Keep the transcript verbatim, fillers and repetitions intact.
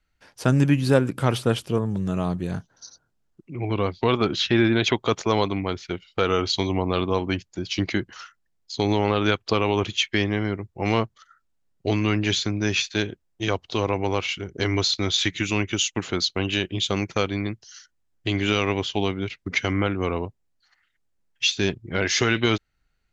Sen de bir güzel karşılaştıralım bunları abi ya. Olur abi. Bu arada şey dediğine çok katılamadım maalesef. Ferrari son zamanlarda aldı gitti. Çünkü son zamanlarda yaptığı arabalar hiç beğenemiyorum. Ama onun öncesinde işte yaptığı arabalar işte en basitinden sekiz yüz on iki Superfast. Bence insanlık tarihinin en güzel arabası olabilir. Mükemmel bir araba. İşte yani şöyle bir